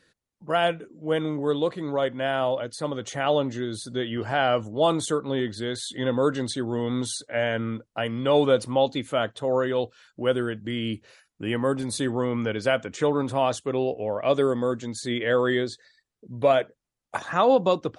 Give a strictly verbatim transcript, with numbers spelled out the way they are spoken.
Brad, when we're looking right now at some of the challenges that you have, one certainly exists in emergency rooms, and I know that's multifactorial, whether it be the emergency room that is at the Children's Hospital or other emergency areas. But how about the